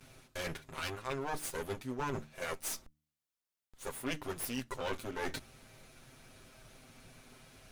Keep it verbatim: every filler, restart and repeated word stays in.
and nine hundred seventy-one hertz. The frequency calculated